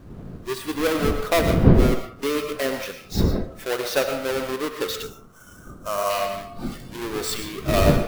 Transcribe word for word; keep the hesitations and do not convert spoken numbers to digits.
This video will cover the big engines, forty-seven millimeter pistol. Um, you will see uh,